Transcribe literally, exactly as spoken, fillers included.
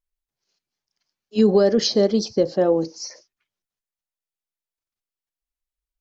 Yugar ucerrig tafawet.